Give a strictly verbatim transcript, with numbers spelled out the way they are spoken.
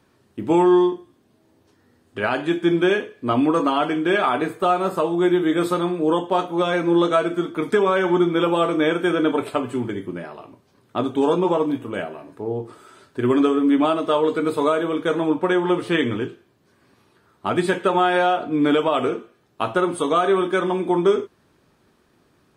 ഇപ്പോൾ രാജ്യത്തിന്റെ, നമ്മുടെ നാടിന്റെ അടിസ്ഥാന സൌകര്യ വികസനം ഉറപ്പാക്കുക എന്നുള്ള കാര്യത്തിൽ കൃത്യമായ ഒരു നിലപാട് നേരത്തെ തന്നെ പ്രഖ്യാപിച്ചുകൊണ്ടിരിക്കുന്നയാളാണ്. അത് തുറന്നു പറഞ്ഞിട്ടുള്ളയാളാണ്. ഇപ്പോ തിരുവനന്തപുരം വിമാനത്താവളത്തിന്റെ സ്വകാര്യവൽക്കരണം ഉൾപ്പെടെയുള്ള വിഷയങ്ങളിൽ അതിശക്തമായ നിലപാട് അത്തരം സ്വകാര്യവൽക്കരണം കൊണ്ട്